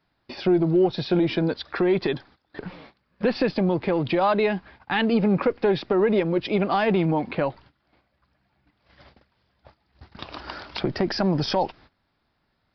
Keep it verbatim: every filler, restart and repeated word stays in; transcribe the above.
through the water solution that's created. This system will kill Giardia and even Cryptosporidium, which even iodine won't kill. So we take some of the salt